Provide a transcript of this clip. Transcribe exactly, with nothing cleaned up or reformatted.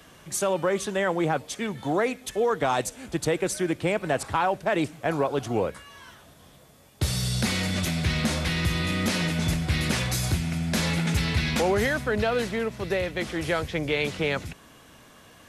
celebration there, and we have two great tour guides to take us through the camp, and that's Kyle Petty and Rutledge Wood. Well, we're here for another beautiful day at Victory Junction Gang Camp.